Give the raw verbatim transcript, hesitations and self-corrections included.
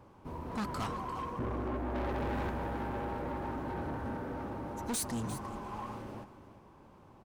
Пока. В пустыне.